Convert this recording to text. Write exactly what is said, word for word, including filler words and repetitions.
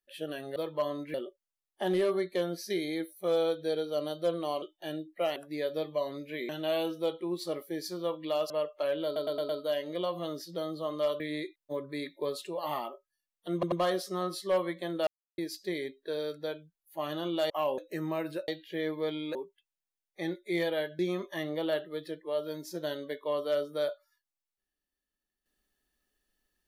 another boundary. And here we can see if uh, there is another null n prime the other boundary, and as the two surfaces of glass are parallel, the angle of incidence on the other would be equals to r. And by Snell's law we can directly state uh, that final light out emerge light ray will in air at the same angle at which it was incident, because as the